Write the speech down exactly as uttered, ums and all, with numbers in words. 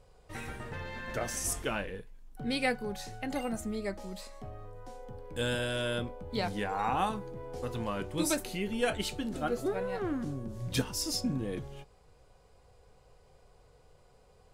Das ist geil. Mega gut. Enderon ist mega gut. Ähm, ja. ja. Warte mal, du, du hast Kiria, ich bin dran. Du bist dran, ja. Das ist nett.